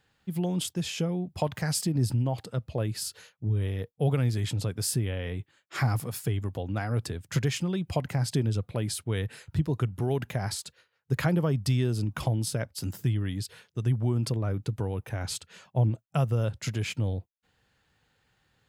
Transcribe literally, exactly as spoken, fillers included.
We've launched this show. Podcasting is not a place where organizations like the C I A have a favorable narrative. Traditionally, podcasting is a place where people could broadcast the kind of ideas and concepts and theories that they weren't allowed to broadcast on other traditional